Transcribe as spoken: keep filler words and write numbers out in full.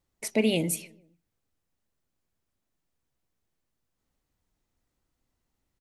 experiencia.